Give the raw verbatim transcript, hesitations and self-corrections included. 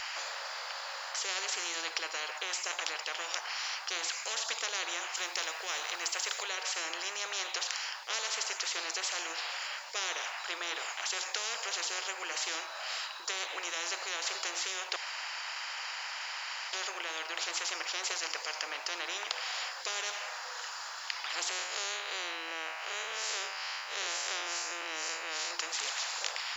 se ha decidido declarar esta alerta roja, que es hospitalaria, frente a lo cual en esta circular se dan lineamientos a las instituciones de salud para, primero, hacer todo el proceso de regulación de unidades de cuidados intensivos, el regulador de urgencias y emergencias del departamento de Nariño, para hacer eh, eh, eh, eh, intensivos.